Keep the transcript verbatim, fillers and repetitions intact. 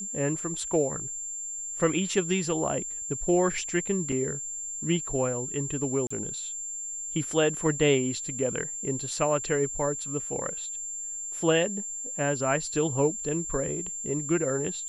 and from scorn. From each of these alike, the poor stricken deer recoiled into the wilderness. He fled for days together into solitary parts of the forest. Fled, as I still hoped and prayed, in good earnest,